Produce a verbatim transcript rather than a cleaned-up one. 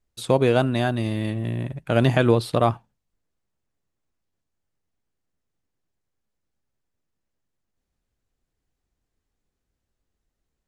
بس هو بيغني يعني اغانيه حلوه الصراحه.